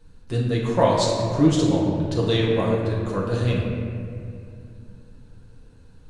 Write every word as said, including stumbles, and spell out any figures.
Then they crossed and cruised along until they arrived at Cartagena.